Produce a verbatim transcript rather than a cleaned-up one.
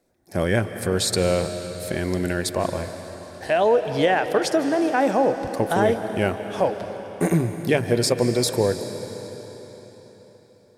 Hell yeah. First uh, fan luminary spotlight. Hell yeah. First of many, I hope. Hopefully, I yeah. hope. Yeah, hit us up on the Discord.